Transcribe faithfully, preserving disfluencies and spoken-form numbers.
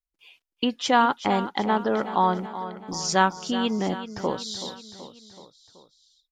Icha and another on Zakynthos.